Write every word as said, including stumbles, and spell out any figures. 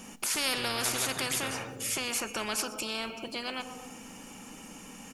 Sí, luego sí se, que se, sí se toma su tiempo, llegan a